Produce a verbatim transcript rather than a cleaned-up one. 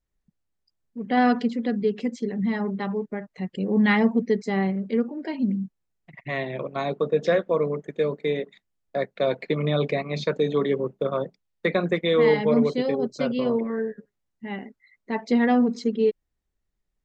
ওটা কিছুটা দেখেছিলাম, হ্যাঁ, ওর ডাবল পার্ট থাকে, ও নায়ক হতে চায় এরকম কাহিনী। হ্যাঁ, ও নায়ক হতে চায়, পরবর্তীতে ওকে একটা ক্রিমিনাল গ্যাং এর সাথে জড়িয়ে পড়তে হয়, সেখান থেকে ও হ্যাঁ, এবং সেও পরবর্তীতে হচ্ছে উদ্ধার গিয়ে পাওয়া। ওর, হ্যাঁ, তার চেহারাও হচ্ছে গিয়ে